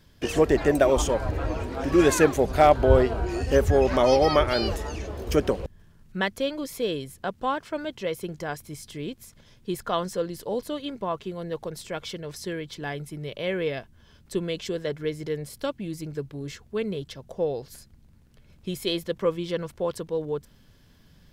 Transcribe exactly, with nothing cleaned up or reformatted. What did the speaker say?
It's not a tender also to do the same for Carboy, uh, for Mahoma and Choto. Matengu says apart from addressing dusty streets, his council is also embarking on the construction of sewage lines in the area to make sure that residents stop using the bush when nature calls. He says the provision of potable water